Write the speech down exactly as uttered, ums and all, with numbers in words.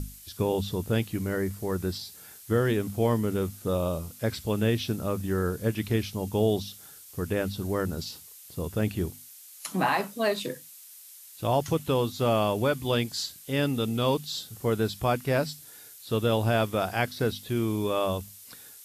School. So thank you, Mary, for this very informative uh, explanation of your educational goals for dance awareness. So thank you. My pleasure. So I'll put those uh, web links in the notes for this podcast, so they'll have uh, access to uh,